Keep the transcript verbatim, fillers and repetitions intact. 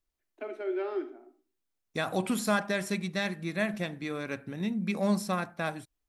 Tabii tabii, devam et abi. Ya otuz saat derse gider girerken bir öğretmenin bir on saat daha